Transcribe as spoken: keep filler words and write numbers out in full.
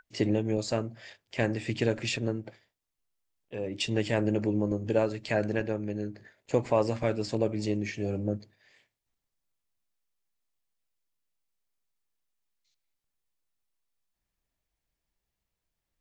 dinlemiyorsan kendi fikir akışının e, içinde kendini bulmanın, birazcık kendine dönmenin çok fazla faydası olabileceğini düşünüyorum ben.